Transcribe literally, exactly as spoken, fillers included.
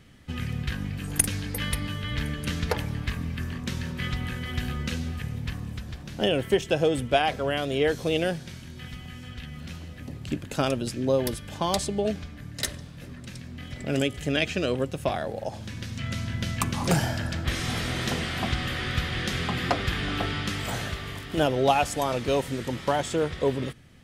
I'm going to fish the hose back around the air cleaner. Keep it kind of as low as possible. I'm going to make the connection over at the firewall. Now the last line will go from the compressor over to the